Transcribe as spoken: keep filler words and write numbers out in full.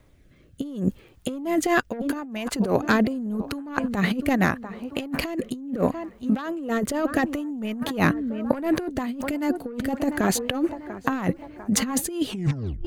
ᱤᱧ ᱮᱱᱟᱡᱟᱜ ᱚᱠᱟ ᱢᱮᱪ ᱫᱚ ᱟᱹᱰᱤ ᱧᱩᱛᱩᱢᱟᱱ ᱛᱟᱦᱮᱸ ᱠᱟᱱᱟ, ᱮᱱᱠᱷᱟᱱ ᱤᱧ ᱫᱚ ᱵᱟᱝ ᱞᱟᱡᱟᱣ ᱠᱟᱛᱮᱧ ᱢᱮᱱ ᱠᱮᱭᱟ ᱚᱱᱟ ᱫᱚ ᱛᱟᱦᱮᱸ ᱠᱟᱱᱟ ᱠᱳᱞᱠᱟᱛᱟ ᱠᱟᱥᱴᱚᱢᱥ ᱟᱨ ᱡᱷᱟᱸᱥᱤ ᱦᱤᱨᱳ ᱾